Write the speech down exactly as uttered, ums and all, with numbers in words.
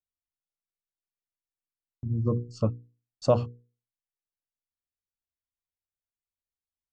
بالظبط، صح. صح.